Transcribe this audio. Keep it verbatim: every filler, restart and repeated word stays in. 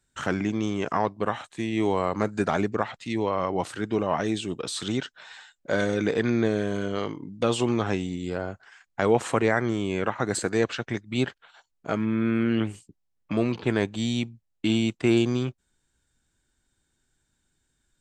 خليني اقعد براحتي وامدد عليه براحتي و- وافرده لو عايز ويبقى سرير. آه، لان آه، ده اظن هي هيوفر يعني راحة جسدية بشكل كبير. أم ممكن اجيب ايه تاني؟